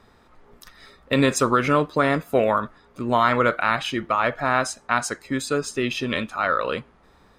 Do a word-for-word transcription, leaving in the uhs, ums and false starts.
In its original planned form, the line would have actually bypassed Asakusa Station entirely.